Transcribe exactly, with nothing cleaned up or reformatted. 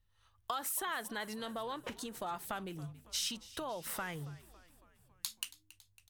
Osas na the number one pikin for our family. She tall fine.